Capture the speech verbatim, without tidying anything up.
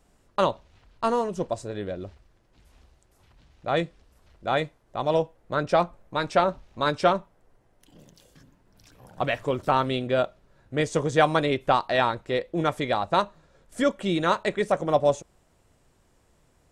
Ah no. Ah no, non sono passato di livello. Dai. Dai. Dammelo. Mancia. Mancia. Mancia. Vabbè, col timing messo così a manetta è anche una figata. Fiocchina. E questa come la posso...